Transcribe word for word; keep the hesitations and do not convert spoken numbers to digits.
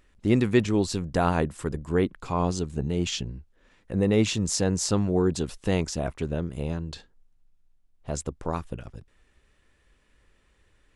The individuals have died for the great cause of the nation, and the nation sends some words of thanks after them and has the profit of it.